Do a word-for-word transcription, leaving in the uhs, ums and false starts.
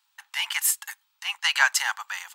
I think it's, I think they got Tampa Bay.